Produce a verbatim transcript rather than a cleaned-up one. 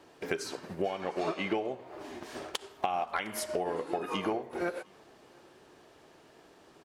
If it's one or eagle, uh, eins or, or eagle.